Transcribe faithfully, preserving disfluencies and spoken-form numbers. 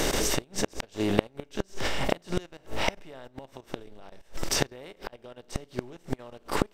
things, especially languages, and to live a happier and more fulfilling life. Today I'm gonna take you with me on a quick